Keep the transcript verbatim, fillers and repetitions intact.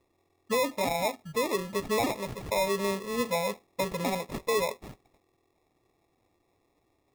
Here says, do does not necessarily mean either of the manic spirits.